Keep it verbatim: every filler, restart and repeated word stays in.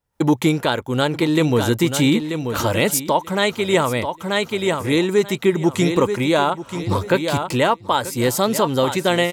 Booking कारकुनान केल्ले मजतीची खरेंच तोखणाय केली हांवें. रेल्वे तिकीट बूकिंग प्रक्रिया म्हाका कितल्या पासियेंसान समजावची ताणें.